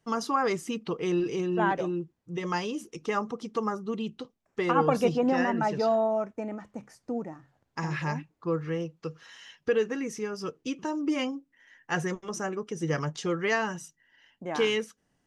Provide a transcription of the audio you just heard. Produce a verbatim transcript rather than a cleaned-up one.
más suavecito. El, el, Claro. el de maíz queda un poquito más durito, Ah, pero porque sí, tiene queda una delicioso. mayor, tiene más textura. Ajá. Ajá, correcto. Pero es delicioso. Y también hacemos algo que se llama chorreadas, que Ya. es